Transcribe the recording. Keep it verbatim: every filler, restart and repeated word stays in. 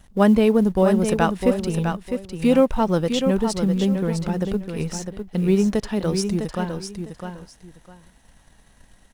One day when the boy was about fifteen, Fyodor Pavlovich noticed him lingering by the bookcase and reading the titles through the glass.